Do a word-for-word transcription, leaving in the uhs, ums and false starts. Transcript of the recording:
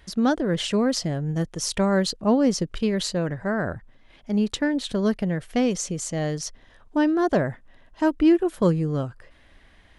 His mother assures him that the stars always appear so to her, and he turns to look in her face. He says, "Why, Mother, how beautiful you look."